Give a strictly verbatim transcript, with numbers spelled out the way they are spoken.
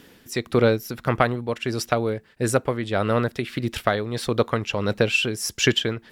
które w kampanii wyborczej zostały zapowiedziane. One w tej chwili trwają, nie są dokończone też z przyczyn